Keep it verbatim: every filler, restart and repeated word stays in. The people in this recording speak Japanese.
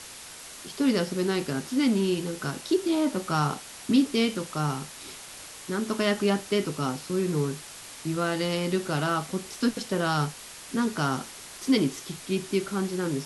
一人で遊べないから常になんか来てとか見てとかなんとか役やってとかそういうのを言われるから、こっちとしたらなんか常につきっきりっていう感じなんです